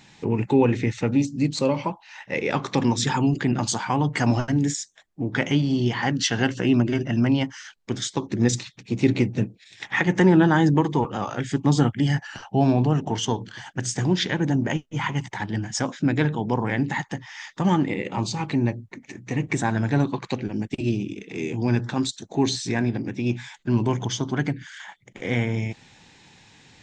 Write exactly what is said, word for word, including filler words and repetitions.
والقوة اللي فيها. فدي دي بصراحة آه، أكتر نصيحة ممكن أنصحها لك كمهندس وكأي حد شغال في أي مجال. ألمانيا بتستقطب ناس كت- كتير جدا. الحاجة التانية اللي أنا عايز برضو ألفت نظرك ليها هو موضوع الكورسات. ما تستهونش أبدا بأي حاجة تتعلمها سواء في مجالك أو بره. يعني أنت حتى طبعا آه، أنصحك إنك ت- تركز على مجالك أكتر لما تيجي آه، when it comes to courses، يعني لما تيجي لموضوع الكورسات. ولكن آه،